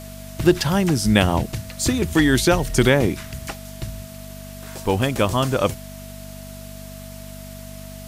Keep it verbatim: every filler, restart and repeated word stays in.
The time is now. See it for yourself today. Pohanka Honda of